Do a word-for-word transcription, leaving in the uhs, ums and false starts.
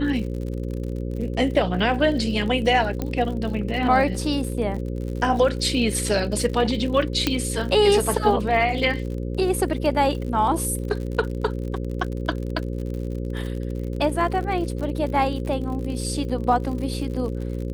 Ai. Então, mas não é a Wandinha, a mãe dela. Como que é o nome da mãe dela? Mortícia. A Mortiça. Você pode ir de Mortiça. Porque você tá ficando Isso! velha. Isso, porque daí. Nossa! Exatamente, porque daí tem um vestido, bota um vestido